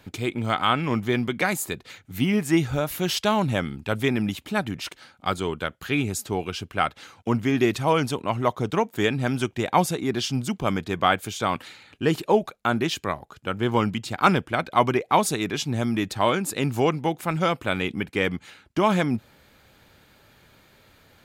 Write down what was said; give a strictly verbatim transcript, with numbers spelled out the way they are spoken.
Keken hör an und werden begeistert, weil sie hör verstaun haben. Das wär nämlich Plattdütsch, also das prähistorische Platt. Und will die Taulen so noch locker drupp werden, haben sich die Außerirdischen super mit der beid verstaun. Lech auch an die Sprach. Das wir wollen bitte anne Platt, aber die Außerirdischen haben die Taulens in Wordenburg von Hörplanet mitgeben. Da haben